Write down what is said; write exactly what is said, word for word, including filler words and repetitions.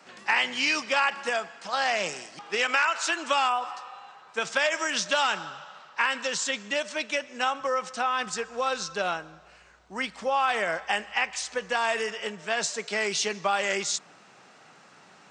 and you got to play. The amounts involved, the favors done, and the significant number of times it was done require an expedited investigation by a